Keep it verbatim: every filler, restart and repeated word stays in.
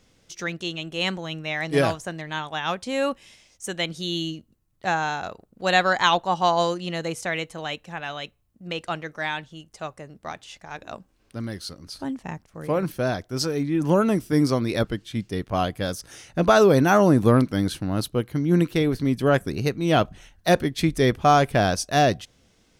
drinking and gambling there, and then yeah. all of a sudden they're not allowed to. So then he, uh, whatever alcohol, you know, they started to like kind of like make underground, he took and brought to Chicago. That makes sense. Fun fact for you. Fun fact. This is, you're learning things on the Epic Cheat Day podcast. And by the way, not only learn things from us, but communicate with me directly. Hit me up, Epic Cheat Day podcast at